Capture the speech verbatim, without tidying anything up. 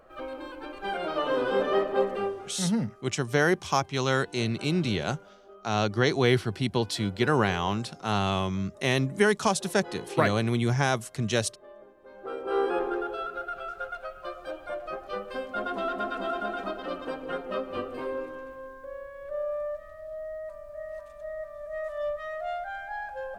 Mm-hmm. Which are very popular in India. A uh, great way for people to get around um, and very cost effective. You right. know, and when you have congested.